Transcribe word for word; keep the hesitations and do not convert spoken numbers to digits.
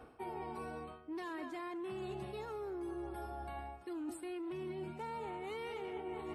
ना जाने क्यों तुमसे मिलकर